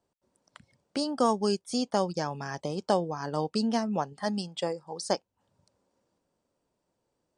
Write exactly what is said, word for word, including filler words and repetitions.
邊個會知道油麻地道華路邊間雲吞麵最好食